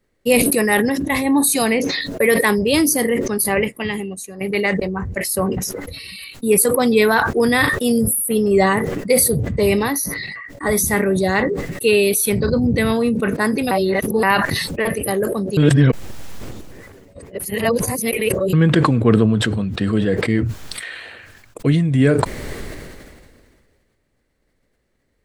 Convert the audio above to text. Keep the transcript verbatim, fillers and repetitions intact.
y gestionar nuestras emociones, pero también ser responsables con las emociones de las demás personas. Y eso conlleva una infinidad de subtemas a desarrollar, que siento que es un tema muy importante y me va a practicarlo contigo. Realmente concuerdo mucho contigo, ya que hoy en día